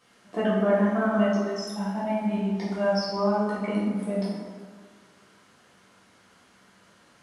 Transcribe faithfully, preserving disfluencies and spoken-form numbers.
ތަރު ބަޑަހާމެދުވެސް އަހަރެންގެ ހިތުގައި ސުވާލުތަކެއް ނުފެދުން